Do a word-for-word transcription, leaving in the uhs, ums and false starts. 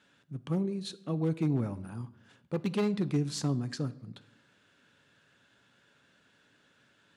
The ponies are working well now, but beginning to give some excitement.